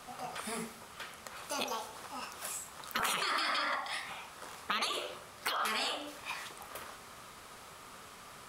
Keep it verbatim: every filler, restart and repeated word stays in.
Okay. Then like X. Okay. Ready? Go. Ready?